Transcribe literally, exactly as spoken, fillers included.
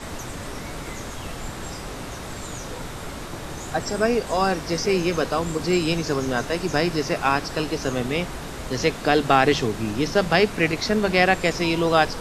अच्छा भाई, और जैसे ये बताओ, मुझे ये नहीं समझ में आता है कि भाई जैसे आजकल के समय में जैसे कल बारिश होगी, ये सब भाई प्रिडिक्शन वगैरह कैसे ये लोग आज